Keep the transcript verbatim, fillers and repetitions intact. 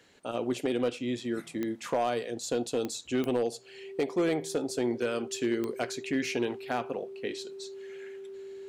uh, which made it much easier to try and sentence juveniles, including sentencing them to execution in capital cases.